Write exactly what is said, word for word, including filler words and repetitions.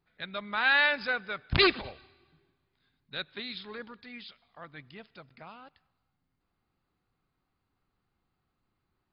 in the minds of the people that these liberties are the gift of God?